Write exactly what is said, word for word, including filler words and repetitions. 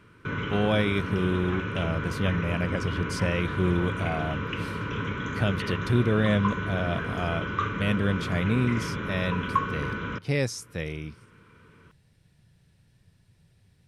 boy who, uh, this young man, I guess I should say, who um, comes to tutor him uh, uh, Mandarin Chinese, and they kiss, they